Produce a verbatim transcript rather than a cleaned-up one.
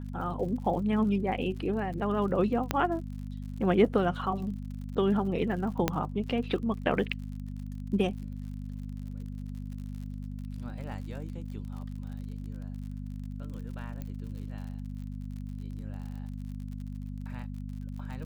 ờ, ủng hộ nhau như vậy, kiểu là lâu lâu đổi gió đó. Nhưng mà với tôi là không, tôi không nghĩ là nó phù hợp với cái chuẩn mực đạo đức. Dạ. Yeah. Nhưng mà ấy là với cái trường hợp mà vậy như là có người thứ ba đó thì tôi nghĩ là vậy như là hai, hai lúc